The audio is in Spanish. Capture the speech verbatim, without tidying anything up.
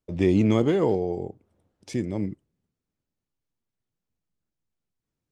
¿De i nueve o...? Sí, ¿no?